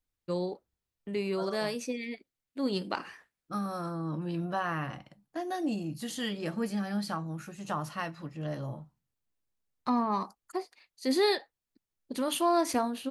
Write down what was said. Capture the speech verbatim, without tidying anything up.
游旅游的一些录影吧。嗯，明白。但那你就是也会经常用小红书去找菜谱之类喽？哦，可是只是怎么说呢？小红书